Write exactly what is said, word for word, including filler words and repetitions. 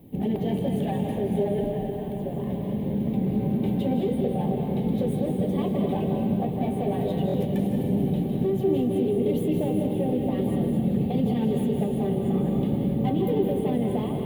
And adjust the strap for zero to release the belt, just lift the top of the belt or press the latch to release. Please remain seated with your seatbelt securely fastened anytime the seatbelt sign is on. And even if the sign is off,